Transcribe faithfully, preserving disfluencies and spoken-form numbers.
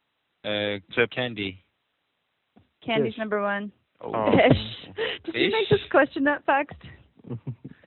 Uh, Clip. Candy. Candy's Fish. Number one. Oh. Fish. Did Fish? You make this question up, Fox?